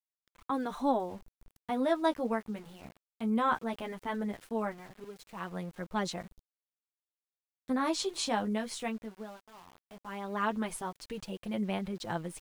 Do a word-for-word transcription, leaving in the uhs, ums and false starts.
On the whole, I live like a workman here, and not like an effeminate foreigner who is traveling for pleasure. And I should show no strength of will at all if I allowed myself to be taken advantage of as